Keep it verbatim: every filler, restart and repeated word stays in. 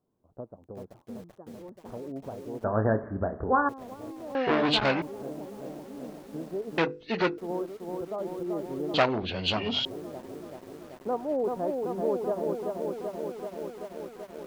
它涨多少？从五百多涨到现在七百多。哇，五成，一个多多涨五成上来。那木材期货降，